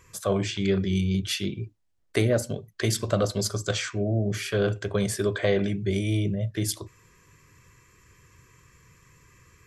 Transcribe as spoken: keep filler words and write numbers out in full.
nostalgia ali de ter, as, mu- ter escutado as músicas da Xuxa, ter conhecido o K L B, né? Ter escutado